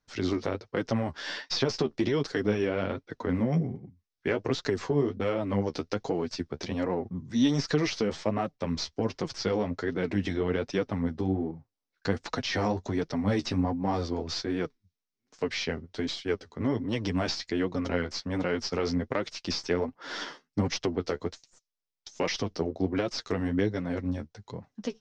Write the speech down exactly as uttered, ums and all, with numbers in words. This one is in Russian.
результата. Поэтому сейчас тот период, когда я такой, ну, я просто кайфую, да, но вот от такого типа тренировок. Я не скажу, что я фанат там спорта в целом, когда люди говорят, я там иду в качалку, я там этим обмазывался, я вообще, то есть я такой, ну, мне гимнастика, йога нравится, мне нравятся разные практики с телом. Ну, вот чтобы так вот во что-то углубляться, кроме бега, наверное, нет такого. Ты